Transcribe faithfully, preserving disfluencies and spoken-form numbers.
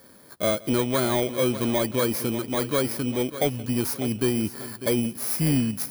uh, in a row over migration. Migration will obviously be a huge